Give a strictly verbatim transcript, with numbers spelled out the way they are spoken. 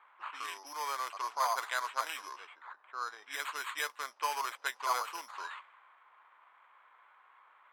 sí, uno de nuestros más cercanos amigos. Y eso es cierto en todo el espectro de asuntos.